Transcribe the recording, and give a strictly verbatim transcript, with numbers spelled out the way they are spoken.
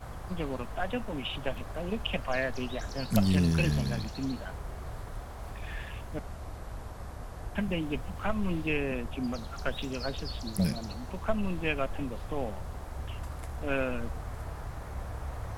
적으로 따져보기 시작했다 이렇게 봐야 되지 않을까 저는 예. 그런 생각이 듭니다. 그런데 이제 북한 문제 지금 아까 지적하셨습니다만 네. 북한 문제 같은 것도 어,